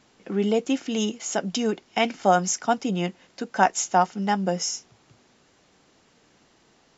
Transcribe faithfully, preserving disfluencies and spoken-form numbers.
relatively subdued and firms continued to cut staff numbers.